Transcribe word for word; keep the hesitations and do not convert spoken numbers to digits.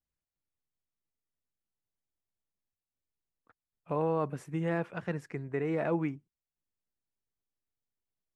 اه بس دي هي في اخر اسكندرية قوي.